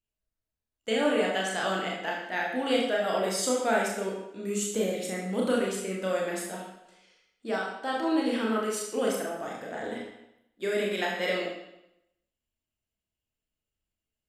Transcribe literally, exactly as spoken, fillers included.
Teoria tässä on, että tämä kuljettaja olisi sokaistu mysteerisen motoristin toimesta. Ja tämä tunnelihan olisi loistava paikka tälle. Joidenkin lähteiden